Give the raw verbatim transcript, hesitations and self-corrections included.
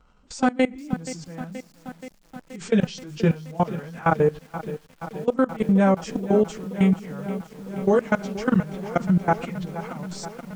Yes, I may be, Missus Mann. He finished the gin and water and added, added, added, Oliver being now too old to remain here, the board had determined to have him back into the house.